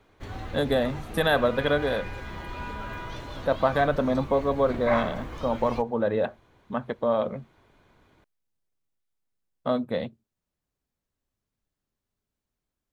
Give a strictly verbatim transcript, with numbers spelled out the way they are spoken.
Ok, sí, no, aparte creo que capaz gana también un poco porque, como por popularidad, más que por... Ok.